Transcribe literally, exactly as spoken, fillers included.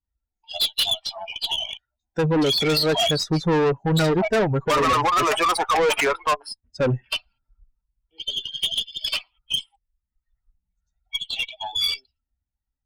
Tengo los tres rachas, ¿uso una ahorita o mejor? Bueno, mejor de las yo las acabo de tirar todas. Sale.